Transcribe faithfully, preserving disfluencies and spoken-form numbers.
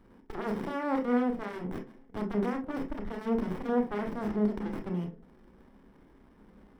The development of the destiny.